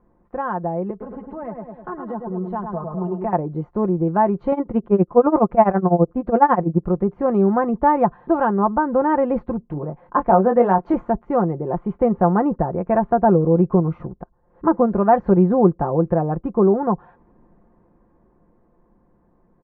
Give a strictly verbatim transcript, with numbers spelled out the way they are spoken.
strada e le prefetture hanno già cominciato a comunicare ai gestori dei vari centri che coloro che erano titolari di protezione umanitaria dovranno abbandonare le strutture a causa della cessazione dell'assistenza umanitaria che era stata loro riconosciuta. Ma controverso risulta, oltre all'articolo uno,